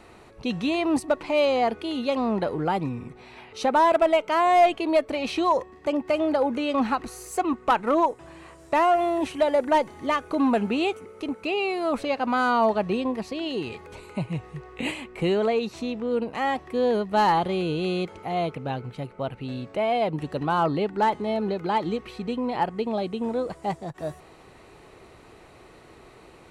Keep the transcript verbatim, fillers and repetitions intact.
Ki games bapher ki yang da ulan. Syabar balekai ki mia tresyu teng-teng da uding hap sempat ru. Tang sudah leblat lakum banbit kin keu saya kamau kading kasit. Kulai sibun aku barit eh kebang syak por pi tem jukan mau leblat nem leblat lip siding ne arding liding ru.